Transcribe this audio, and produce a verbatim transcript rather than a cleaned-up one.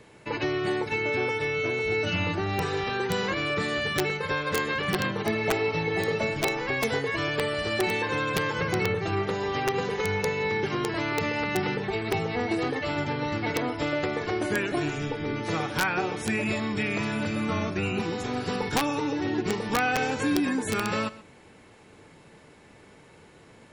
In New Orleans, cold rising sun.